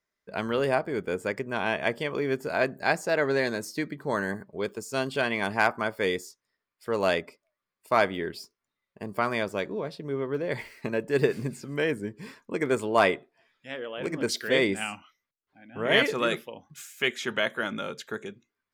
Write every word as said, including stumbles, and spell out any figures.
I'm really happy with this. I could not. I, I can't believe it's. I I sat over there in that stupid corner with the sun shining on half my face for like five years, and finally I was like, "Oh, I should move over there," and I did it. And it's amazing. Look at this light. Yeah, your lighting Look at looks this great face. Now. I know. Right? You have to like Beautiful. fix your background though. It's crooked.